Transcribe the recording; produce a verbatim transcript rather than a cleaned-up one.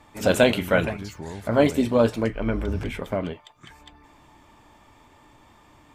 So thank you, friend. I raised these words to make a member of the Bishop family.